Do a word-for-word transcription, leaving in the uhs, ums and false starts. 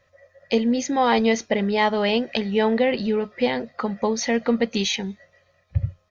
El mismo año es premiado en el Younger European Composer Competition.